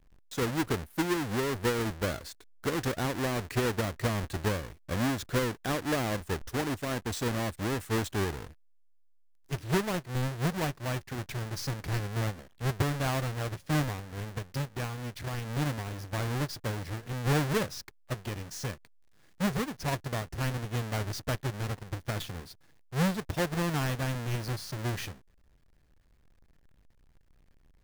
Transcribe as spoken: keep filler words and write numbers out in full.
so you can feel your very best. Go to out loud care dot com today and use code OUTLOUD for twenty-five percent off your first order. If you're like me, you'd like life to return to some kind of normal. You're burned out on all the fear-mongering, but deep down you try and minimize viral exposure and your risk of getting sick. You've heard it talked about time and again by respected medical professionals. Use a povidone iodine nasal solution.